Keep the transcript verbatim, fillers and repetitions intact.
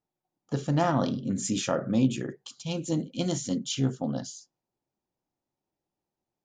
The finale in C sharp major contains an innocent cheerfulness.